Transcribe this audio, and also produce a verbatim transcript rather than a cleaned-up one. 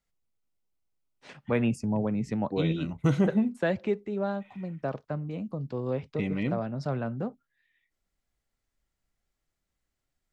Buenísimo, buenísimo. Y Bueno, sa- ¿sabes qué te iba a comentar también con todo esto que dime. estábamos hablando?